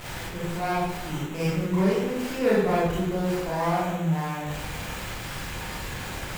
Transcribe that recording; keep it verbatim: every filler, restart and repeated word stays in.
His last feet. They have been greatly feared by people far and wide.